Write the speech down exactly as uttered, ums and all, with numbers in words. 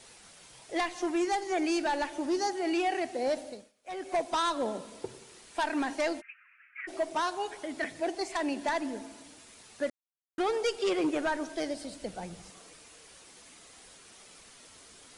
Las subidas del I V A, las subidas del I R P F, el copago farmacéutico, el copago el transporte sanitario. Pero ¿dónde quieren llevar ustedes este país?